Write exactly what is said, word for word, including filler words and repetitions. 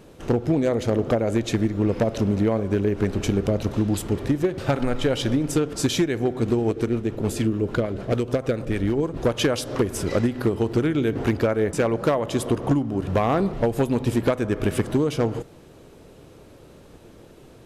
Propun iarăși alocarea a zece virgulă patru milioane de lei pentru cele patru cluburi sportive, dar în aceeași ședință se și revocă două hotărâri de Consiliul Local adoptate anterior cu aceeași speță, adică hotărârile prin care se alocau acestor cluburi bani au fost notificate de prefectură și au